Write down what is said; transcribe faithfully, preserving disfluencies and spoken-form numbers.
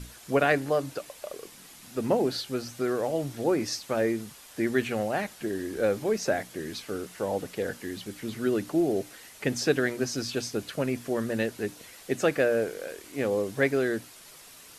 what I loved the most was they're all voiced by the original actor, uh, voice actors for, for all the characters, which was really cool, considering this is just a twenty-four minute, that it's like a, you know, a regular